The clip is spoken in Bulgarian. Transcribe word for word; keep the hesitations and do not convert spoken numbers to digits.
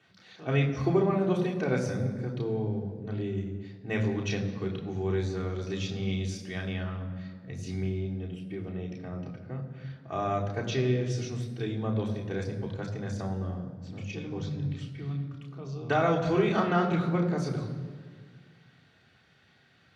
Ами, Хуберман е доста интересен като, нали, невроучен, който говори за различни състояния, ензими, недоспиване и така нататък. А, така че всъщност има доста интересни подкасти, не само на смисъл, че Значи ли може хората. недоспиване, като каза Да, да, отвори, а на Андрю Хубърт каза